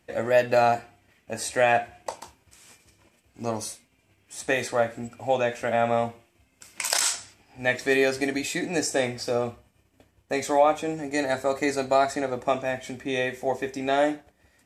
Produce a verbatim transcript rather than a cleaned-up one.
a red dot, a strap, a little space where I can hold extra ammo. Next video is going to be shooting this thing, so thanks for watching. Again, F L K's unboxing of a pump action P A four fifty-nine.